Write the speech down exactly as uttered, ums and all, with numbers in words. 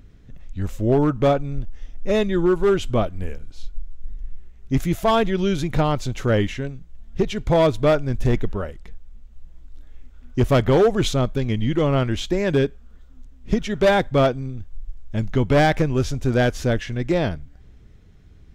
your forward button, and your reverse button is. If you find you're losing concentration, hit your pause button and take a break. If I go over something and you don't understand it, hit your back button and go back and listen to that section again.